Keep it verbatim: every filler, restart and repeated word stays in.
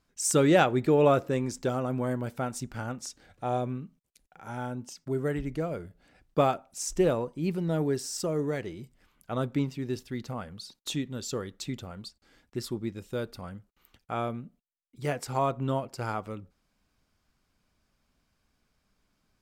So yeah, we got all our things done. I'm wearing my fancy pants, um, and we're ready to go. But still, even though we're so ready, and I've been through this three times, two, no, sorry, two times. This will be the third time. Um, yeah, it's hard not to have a